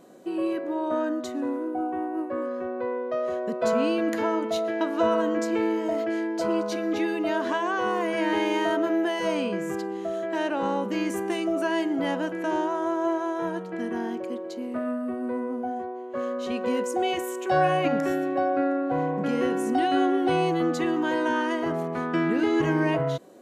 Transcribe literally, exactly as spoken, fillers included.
You're born to the team coach, a volunteer teaching junior high. I am amazed at all these things I never thought that I could do. She gives me strength, gives new meaning to my life, a new direction.